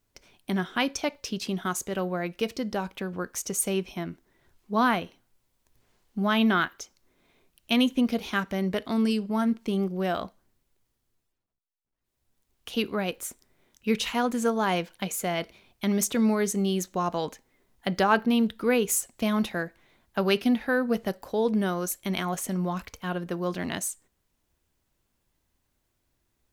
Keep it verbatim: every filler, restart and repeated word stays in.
in a high-tech teaching hospital where a gifted doctor works to save him. Why? Why not? Anything could happen, but only one thing will. Kate writes, "Your child is alive," I said, and Mister Moore's knees wobbled. A dog named Grace found her, awakened her with a cold nose, and Allison walked out of the wilderness.